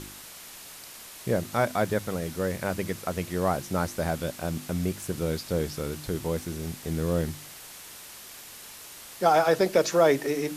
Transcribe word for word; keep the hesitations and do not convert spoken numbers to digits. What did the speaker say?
Yeah, I, I definitely agree, and I think it's I think you're right. It's nice to have a, a, a mix of those two, so the two voices in, in the room. Yeah, I, I think that's right. It,